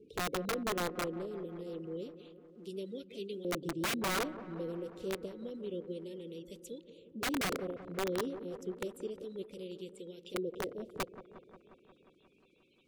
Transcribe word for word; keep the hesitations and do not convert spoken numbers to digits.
kenda na mĩrongo ĩnana na ĩmwe nginya mwaka-inĩ wa ngiri ĩmwe magana kenda ma mĩrongo ĩnana na ithatũ Daniel Arap Moi atungatire ta mũikarĩri gĩtĩ wa kĩama kĩa Africa